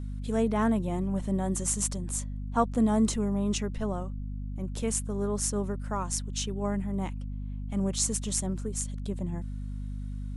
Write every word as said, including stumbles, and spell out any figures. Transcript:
He lay down again with the nun's assistance, helped the nun to arrange her pillow, and kissed the little silver cross which she wore in her neck and which Sister Simplice had given her.